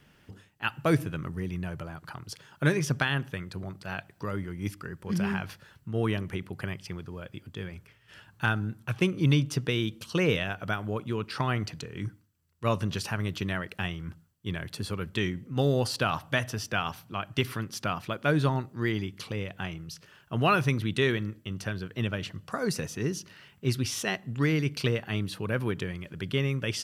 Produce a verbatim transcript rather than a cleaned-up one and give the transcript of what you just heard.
Both of them are really noble outcomes. I don't think it's a bad thing to want to grow your youth group or mm-hmm. to have more young people connecting with the work that you're doing. Um, I think you need to be clear about what you're trying to do rather than just having a generic aim, you know, to sort of do more stuff, better stuff, like different stuff. Like those aren't really clear aims. And one of the things we do in, in terms of innovation processes is we set really clear aims for whatever we're doing at the beginning. They